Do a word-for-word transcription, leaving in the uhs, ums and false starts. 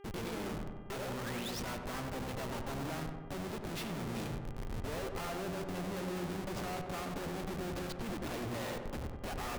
अगर मुझे उनके साथ काम करने का मौका मिला तो मुझे खुशी होगी। और आगे नबी अलैहि के साथ काम करने की दिलचस्पी दिखाई है। क्या आप